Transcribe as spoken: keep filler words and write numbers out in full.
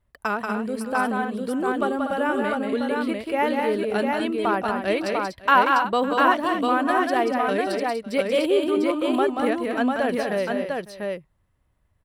आ हिन्दुस्तानी दुनू परंपरा में उल्लिखित कएल गेल अंतिम पाठ अछि आ बहुधा ई मानल जाइत अछि जे एहि दुनूक मध्य अन्तर छै।